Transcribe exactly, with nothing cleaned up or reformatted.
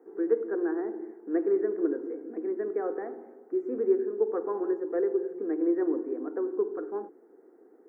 Predict करना है mechanism की मदद से। मैकेनिज्म क्या होता है, किसी भी रिएक्शन को परफॉर्म होने से पहले कुछ उसकी मैकेनिज्म होती है, मतलब उसको परफॉर्म